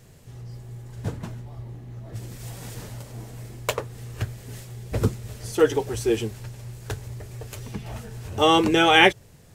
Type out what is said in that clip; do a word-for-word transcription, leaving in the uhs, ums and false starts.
Surgical precision. Um, no, actually.